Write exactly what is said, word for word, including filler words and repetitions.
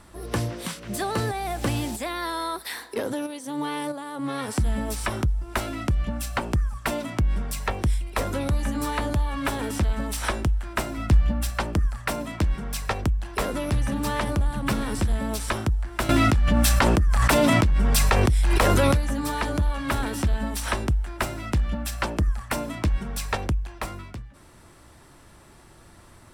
Don't let me down. You're the reason why I love myself. You're the reason why I love myself. You're the reason why I love myself. You're the reason why I love myself.